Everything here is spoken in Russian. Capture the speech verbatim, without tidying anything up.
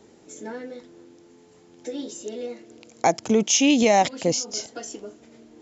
С нами. Три серии. Отключи яркость. Спасибо.